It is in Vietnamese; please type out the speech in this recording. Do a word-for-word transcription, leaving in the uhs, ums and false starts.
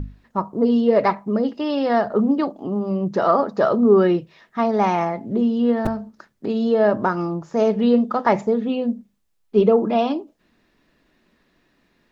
hoặc đi đặt mấy cái ờ, ứng dụng chở chở người, hay là đi ờ, đi ờ, bằng xe riêng có tài xế riêng thì đâu đáng.